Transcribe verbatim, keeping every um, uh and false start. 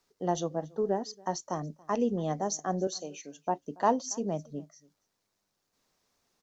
Les obertures estan alineades en dos eixos verticals simètrics.